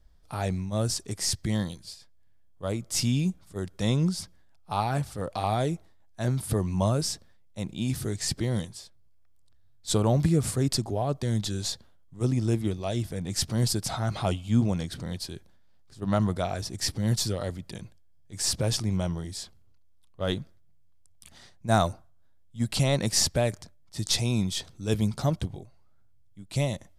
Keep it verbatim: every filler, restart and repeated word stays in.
I must experience, right? T for things, I for I, M for must, and E for experience. So don't be afraid to go out there and just really live your life and experience the time how you want to experience it. Because remember, guys, experiences are everything, especially memories, right? Now, you can't expect to change living comfortable. You can't.